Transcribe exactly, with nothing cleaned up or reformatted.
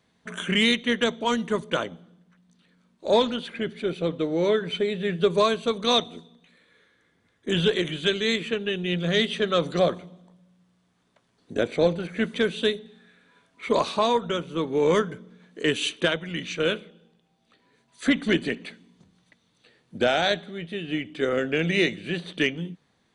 created a point of time. All the scriptures of the world says it's the voice of God. It's the exhalation and inhalation of God. That's all the scriptures say. So how does the word establisher fit with it? That which is eternally existing